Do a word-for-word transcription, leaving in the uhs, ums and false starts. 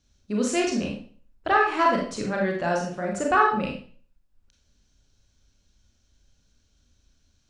You will say to me, "But I haven't two hundred thousand francs about me."